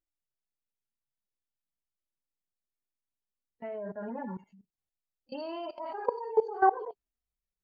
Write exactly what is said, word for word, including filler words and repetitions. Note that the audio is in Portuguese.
É, eu também acho. E essa questão de